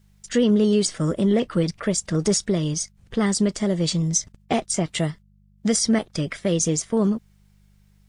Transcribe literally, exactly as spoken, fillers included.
Extremely useful in liquid crystal displays, plasma televisions, et cetera. The smectic phases form